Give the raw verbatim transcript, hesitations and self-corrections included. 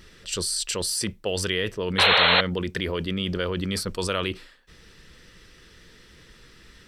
čo, čo si pozrieť, lebo my sme tam, neviem, boli tri hodiny, dve hodiny sme pozerali